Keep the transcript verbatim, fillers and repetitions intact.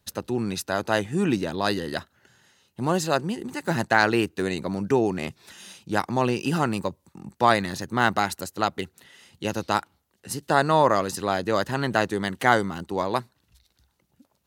tunnistaa jotain hyljälajeja. Ja mä olin sellainen, että mitäköhän tää liittyy niinku mun duuniin. Ja mä olin ihan niinku paineessa, että mä en päästä tästä läpi. Ja tota, sitten tää Noora oli sellainen, että joo, että hänen täytyy mennä käymään tuolla.